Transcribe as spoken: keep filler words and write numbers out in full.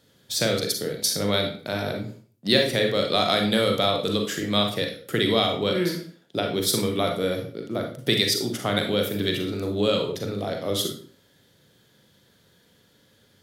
sales experience. And I went, um, yeah, okay, but like I know about the luxury market pretty well. I worked mm. like with some of like the like biggest ultra high net worth individuals in the world, and like I was